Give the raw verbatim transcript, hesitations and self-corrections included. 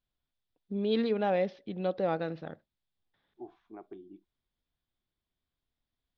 Mil y una vez y no te va a cansar. Uf, una película.